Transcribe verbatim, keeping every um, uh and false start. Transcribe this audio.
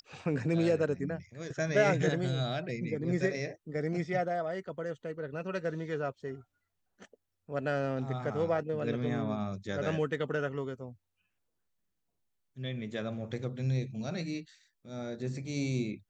गर्मी ज्यादा अरे रहती नहीं ना। नहीं वैसा नहीं क्या है। गर्मी, हाँ नहीं नहीं गर्मी वैसा से, नहीं है। गर्मी से याद आया भाई, कपड़े उस टाइप पे रखना थोड़े गर्मी के हिसाब से ही, वरना दिक्कत हो हाँ बाद में, वरना तुम गर्मियाँ वहाँ ज्यादा ज्यादा है। मोटे कपड़े रख लोगे तो। नहीं नहीं ज्यादा मोटे कपड़े नहीं रखूंगा ना कि अ, जैसे कि